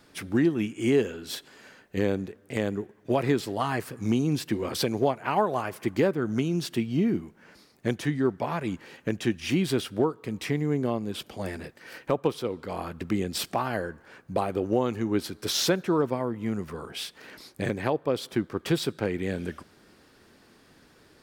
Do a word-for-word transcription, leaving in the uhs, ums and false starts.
really is, and and what his life means to us, and what our life together means to you and to your body and to Jesus' work continuing on this planet. Help us, oh God, to be inspired by the one who is at the center of our universe, and help us to participate in the